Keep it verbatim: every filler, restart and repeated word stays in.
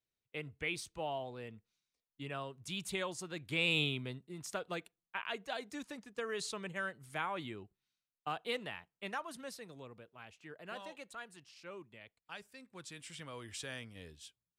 and baseball and, you know, details of the game and, and stuff. Like, I, I do think that there is some inherent value uh, in that. And that was missing a little bit last year. And well, I think at times it showed, Nick. I think what's interesting about what you're saying is